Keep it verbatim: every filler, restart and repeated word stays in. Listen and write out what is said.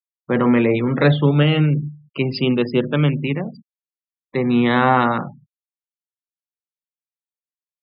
pero me leí un resumen que, sin decirte mentiras, tenía